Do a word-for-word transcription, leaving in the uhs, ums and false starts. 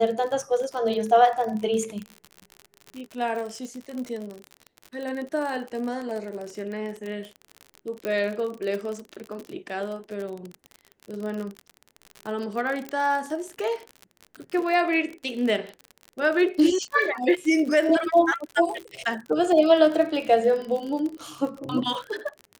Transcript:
hacer tantas cosas cuando yo estaba tan triste. Sí, claro, sí, sí te entiendo. Pues la neta, el tema de las relaciones es súper complejo, súper complicado, pero pues bueno, a lo mejor ahorita, ¿sabes qué? Creo que voy a abrir Tinder. Voy a abrir Tinder a ver si encuentro. ¿Cómo se llama la otra aplicación? ¿Boom Boom?